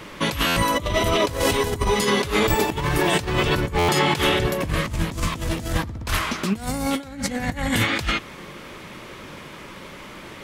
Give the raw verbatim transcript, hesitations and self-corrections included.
넌 언제